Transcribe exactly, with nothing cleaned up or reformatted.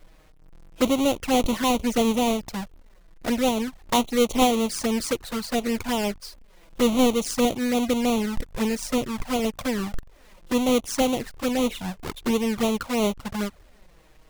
He did not try to hide his anxiety, and when, after retiring of some six or seven cards, he heard a certain number named and a certain colour told, he made some exclamation which even Glencore could not.